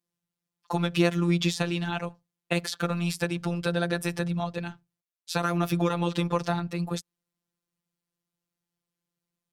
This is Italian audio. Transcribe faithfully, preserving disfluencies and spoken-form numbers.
Come Pierluigi Salinaro, ex cronista di punta della Gazzetta di Modena, sarà una figura molto importante in questo